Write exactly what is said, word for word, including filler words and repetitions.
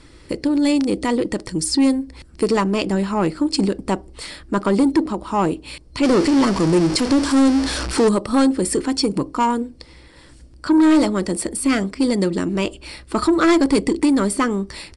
Vậy tôi lên để ta luyện tập thường xuyên. Việc làm mẹ đòi hỏi không chỉ luyện tập mà còn liên tục học hỏi, thay đổi cách làm của mình cho tốt hơn, phù hợp hơn với sự phát triển của con. Không ai là hoàn toàn sẵn sàng khi lần đầu làm mẹ, và không ai có thể tự tin nói rằng